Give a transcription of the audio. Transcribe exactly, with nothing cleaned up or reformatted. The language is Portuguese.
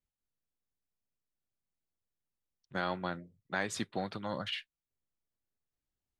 Não, mano, a esse ponto eu não acho.